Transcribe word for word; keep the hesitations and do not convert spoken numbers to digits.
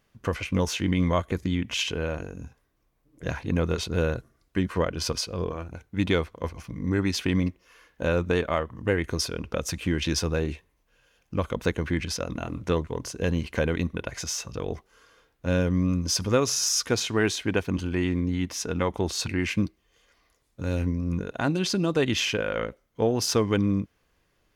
professional streaming market, the huge, uh, yeah, you know, there's uh, big providers of uh, video of, of movie streaming. Uh, they are very concerned about security, so they lock up their computers and, and don't want any kind of internet access at all. Um, so for those customers, we definitely need a local solution. Um, and there's another issue also when